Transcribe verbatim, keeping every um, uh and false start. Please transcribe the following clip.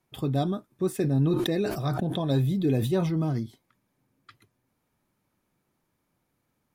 Notre-Dame possède un autel racontant la vie de la Vierge Marie.